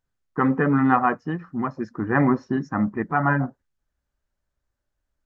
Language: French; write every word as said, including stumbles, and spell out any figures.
Comme t'aimes le narratif, moi c'est ce que j'aime aussi, ça me plaît pas mal.